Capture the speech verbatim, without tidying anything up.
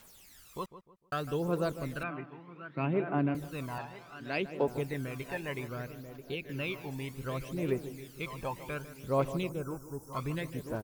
ਸਾਲ ਦੋ ਹਜ਼ਾਰ ਪੰਦਰਾਂ ਵਿੱਚ ਸਾਹਿਲ ਆਨੰਦ ਦੇ ਨਾਲ ਲਾਈਫ ਓਕੇ ਦੇ ਮੈਡੀਕਲ ਲੜੀਵਾਰ ਇੱਕ ਨਈ ਉਮੀਦ ਰੋਸ਼ਨੀ ਵਿੱਚ ਇੱਕ ਡਾਕਟਰ ਰੋਸ਼ਨੀ ਦੇ ਰੂਪ ਵਿੱਚ ਅਭਿਨੈ ਕੀਤਾ।